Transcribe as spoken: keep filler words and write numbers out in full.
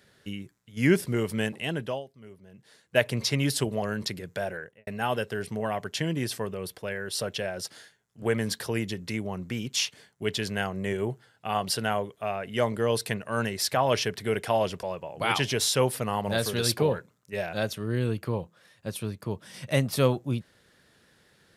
the youth movement and adult movement that continues to learn to get better. And now that there's more opportunities for those players, such as Women's Collegiate D one Beach, which is now new. Um, so now uh, young girls can earn a scholarship to go to college of volleyball, wow. which is just so phenomenal That's for really the sport. Cool. Yeah. That's really cool. That's really cool. And so we